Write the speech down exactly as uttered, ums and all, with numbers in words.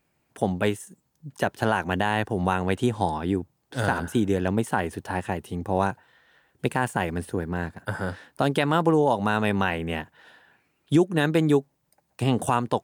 ผมไปจับฉลากมาได้ผมวางไว้ที่หออยู่ สามสี่ เดือนแล้วไม่ใส่สุดท้ายขายทิ้งเพราะว่าไม่กล้าใส่มันสวยมากอ่ะ uh-huh. ตอนแกมมาบลูออกมาใหม่ๆเนี่ยยุคนั้นเป็นยุคแห่งความตก